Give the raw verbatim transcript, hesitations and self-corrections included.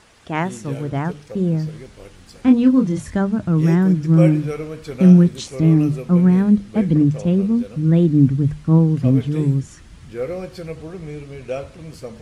castle without fear, and you will discover a round room in which stands a round ebony table laden with gold and jewels.